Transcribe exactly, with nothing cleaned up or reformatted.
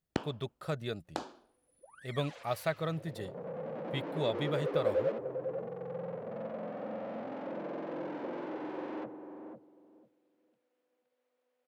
ପିକୁକୁ ଦୁଃଖ ଦିଅନ୍ତି ଏବଂ ଆଶା କରନ୍ତି ଯେ ପିକୁ ଅବିବାହିତ ରହୁ ।